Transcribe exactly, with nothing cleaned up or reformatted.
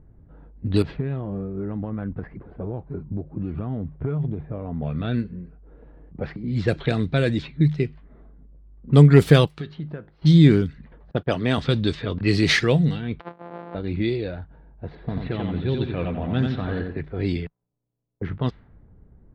de faire euh, l'Ombremans, parce qu'il faut savoir que beaucoup de gens ont peur de faire l'Ombremans parce qu'ils n'appréhendent pas la difficulté. Donc le faire petit à petit, euh, ça permet en fait de faire des échelons, hein, d'arriver à, à se sentir en mesure de faire l'Ombremans sans être effrayé. Je pense